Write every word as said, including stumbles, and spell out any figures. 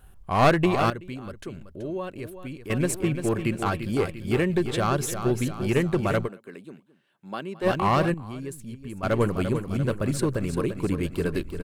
RdRp மற்றும் ORFb NSP போர்டின் ஆகிய இரண்டு சார்ஸ் கோவி இரண்டு மரபணுக்களையும் மனித ஆர்என்ஏஎஸ்இபி மரபணுவையும் இந்த பரிசோதனை முறை குறிவைக்கிறது.